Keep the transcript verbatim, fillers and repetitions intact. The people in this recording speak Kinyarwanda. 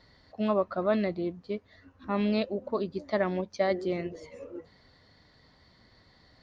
kunywa bakaba banarebye hamwe uko igitaramo cyagenze.